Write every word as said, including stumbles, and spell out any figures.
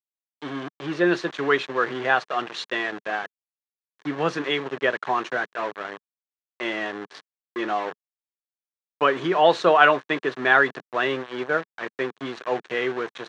he, he's in a situation where he has to understand that he wasn't able to get a contract outright. And, you know, but he also, I don't think, is married to playing either. I think he's okay with just